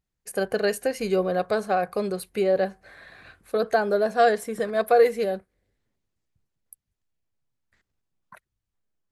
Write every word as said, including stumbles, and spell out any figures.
extraterrestres y yo me la pasaba con dos piedras frotándolas a ver si se me aparecían.